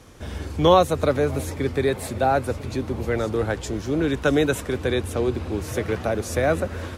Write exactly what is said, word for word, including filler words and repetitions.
Nós, através da Secretaria de Cidades, a pedido do governador Ratinho Júnior e também da Secretaria de Saúde com o secretário César,